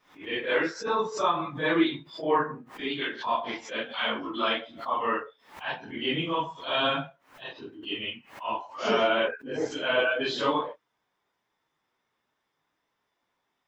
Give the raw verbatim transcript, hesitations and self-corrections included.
There are still some very important bigger topics that I would like to cover at the beginning of uh, at the beginning of uh, this uh, this show.